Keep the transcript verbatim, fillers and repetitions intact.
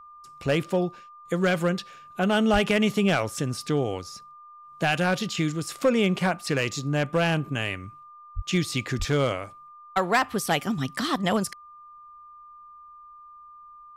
playful, irreverent, and unlike anything else in stores. That attitude was fully encapsulated in their brand name, Juicy Couture. Our rep was like, oh my God, no one's